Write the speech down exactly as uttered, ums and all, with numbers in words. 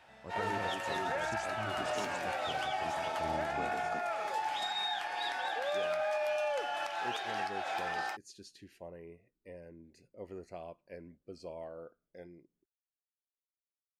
It's one of those shows. It's just too funny and over the top and bizarre, and